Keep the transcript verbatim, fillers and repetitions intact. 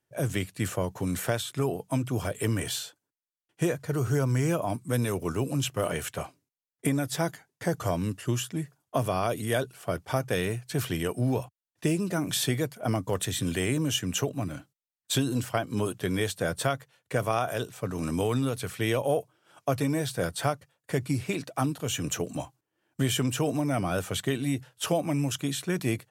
er vigtig for at kunne fastslå, om du har M S. Her kan du høre mere om, hvad neurologen spørger efter. En attack kan komme pludselig og vare i alt fra et par dage til flere uger. Det er ikke engang sikkert, at man går til sin læge med symptomerne. Tiden frem mod det næste attack kan vare alt fra nogle måneder til flere år, og det næste attack kan give helt andre symptomer. Hvis symptomerne er meget forskellige, tror man måske slet ikke,